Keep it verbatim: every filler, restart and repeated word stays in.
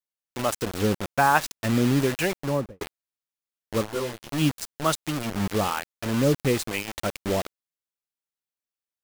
They must have observed the fast, and may neither drink nor bathe. What little he eats must be eaten dry, and in no case may he touch water.